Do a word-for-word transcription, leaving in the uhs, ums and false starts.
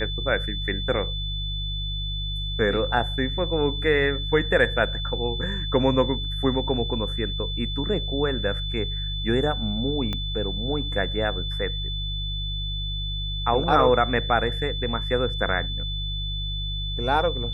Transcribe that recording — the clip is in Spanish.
tú sabes, se infiltró. Pero así fue como que fue interesante, como, como nos fuimos como conociendo. Y tú recuerdas que yo era muy, pero muy callado en séptimo. Aún Claro, ahora me parece demasiado extraño. claro que lo